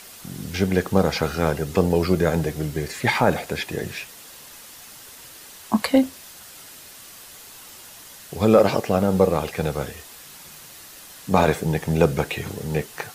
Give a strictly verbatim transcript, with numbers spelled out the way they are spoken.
بجيب لك مرة شغالة تضل موجودة عندك بالبيت في حال احتجتي أي شيء. أوكي. وهلأ رح أطلع نام برا على الكنباية. بعرف إنك ملبكة وإنك